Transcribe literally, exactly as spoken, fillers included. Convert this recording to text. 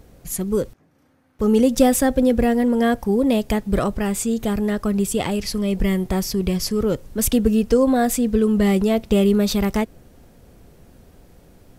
tersebut. Pemilik jasa penyeberangan mengaku nekat beroperasi karena kondisi air Sungai Brantas sudah surut. Meski begitu, masih belum banyak dari masyarakat